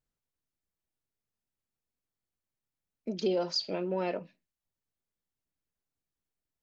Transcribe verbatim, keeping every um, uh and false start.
Dios, me muero.